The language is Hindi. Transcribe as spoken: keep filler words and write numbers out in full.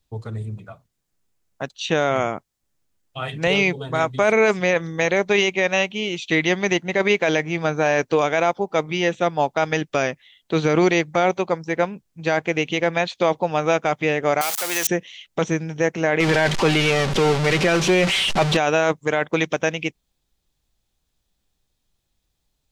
मौका नहीं मिला। अच्छा। आई पी एल नहीं, तो मैंने प- अभी। पर मे, मेरे तो ये कहना है कि स्टेडियम में देखने का भी एक अलग ही मजा है। तो अगर आपको कभी ऐसा मौका मिल पाए तो जरूर एक बार तो कम से कम जाके देखिएगा मैच, तो आपको मजा काफी आएगा। और आपका भी जैसे पसंदीदा खिलाड़ी विराट कोहली है, तो मेरे ख्याल से अब ज्यादा विराट कोहली पता नहीं